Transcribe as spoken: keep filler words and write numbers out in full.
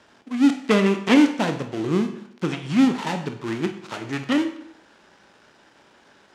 Were you standing inside the balloon so that you had to breathe hydrogen?